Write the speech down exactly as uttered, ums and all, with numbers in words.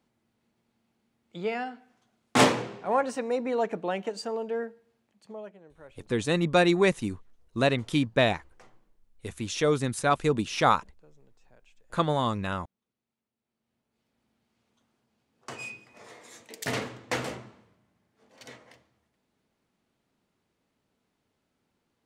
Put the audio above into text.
Yeah. I wanted to say maybe like a blanket cylinder. It's more like an impression. If there's anybody with you, let him keep back. If he shows himself, he'll be shot. Come along now.